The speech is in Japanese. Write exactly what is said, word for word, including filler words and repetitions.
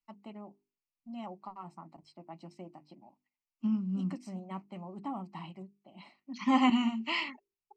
やってる、ね、お母さんたちというか女性たちも、うんうん、いくつになっても歌は歌えるって。